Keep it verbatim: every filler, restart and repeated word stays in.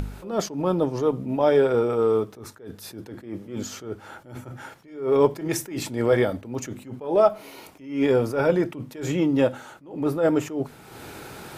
Наш у мене вже має, так сказати, такий більш оптимістичний варіант, тому що кюпола і взагалі тут тяжіння, ну, ми знаємо, що